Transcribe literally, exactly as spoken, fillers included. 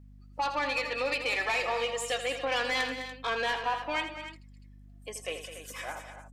Popcorn you get at the movie theater, right? Only the stuff they put on them, on that popcorn, is fake.